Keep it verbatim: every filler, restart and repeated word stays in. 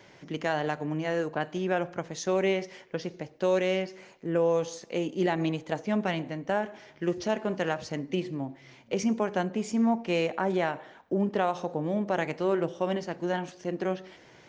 implicada, la comunidad educativa, los profesores, los inspectores los, eh, y la administración para intentar luchar contra el absentismo. Es importantísimo que haya un trabajo común para que todos los jóvenes acudan a sus centros